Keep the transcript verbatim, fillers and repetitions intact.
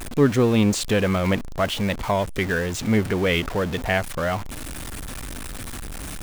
Lord Julian stood a moment, watching the tall figure as it moved away toward the taffrail.